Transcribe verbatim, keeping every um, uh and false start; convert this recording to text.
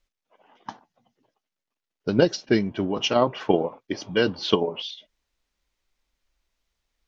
The next thing to watch out for is bed sores.